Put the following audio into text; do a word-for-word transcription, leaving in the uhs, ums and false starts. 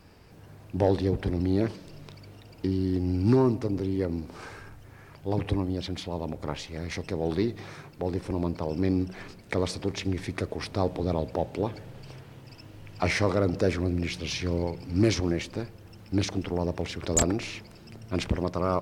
vol dir autonomia i no entendríem l'autonomia sense la democràcia. Això què vol dir? Vol dir fonamentalment que l'Estatut significa acostar el poder al poble. Això garanteix una administració més honesta, més controlada pels ciutadans, ens permetrà